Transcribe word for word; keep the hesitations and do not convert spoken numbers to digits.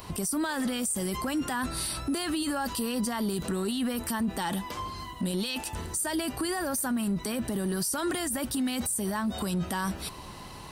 que su madre se dé cuenta debido a que ella le prohíbe cantar. Melek sale cuidadosamente, pero los hombres de Quimet se dan cuenta